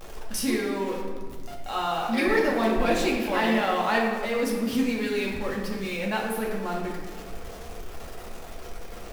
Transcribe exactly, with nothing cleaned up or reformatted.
to... Uh, you were the one pushing for it. I know. I, it was really, really important to me, and that was like a month ago.